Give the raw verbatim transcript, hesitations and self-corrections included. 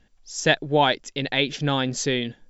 Set white in H nine soon.